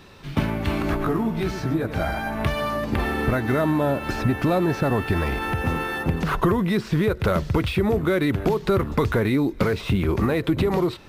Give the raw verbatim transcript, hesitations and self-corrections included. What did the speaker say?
В круге света. Программа Светланы Сорокиной. В круге света. Почему Гарри Поттер покорил Россию? На эту тему